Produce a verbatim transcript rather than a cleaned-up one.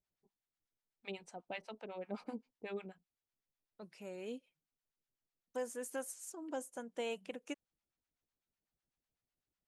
mensa para eso, pero bueno, de una. Ok, pues estas son bastante, creo que